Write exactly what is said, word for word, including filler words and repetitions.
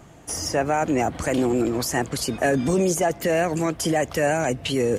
Ça va, mais après, non, non, non c'est impossible. Euh, brumisateur, ventilateur, et puis euh,